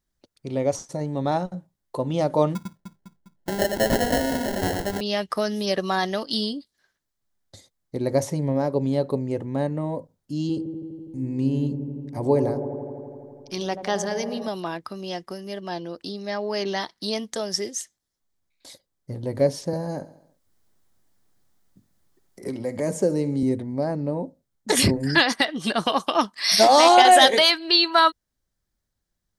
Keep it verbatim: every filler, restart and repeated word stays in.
En la casa de mi mamá comía con, Comía con mi hermano y en la casa de mi mamá comía con mi hermano y mi abuela. en la casa de mi mamá comía con mi hermano y mi abuela y entonces En la casa, en la casa de mi hermano comía. no, la ¡No! casa de mi mamá.